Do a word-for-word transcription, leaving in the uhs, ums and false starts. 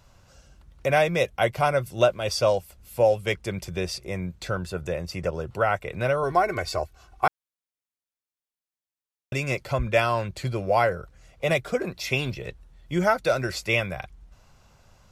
And I admit, I kind of let myself fall victim to this in terms of the N C double A bracket. And then I reminded myself, I'm letting it come down to the wire. And I couldn't change it. You have to understand that.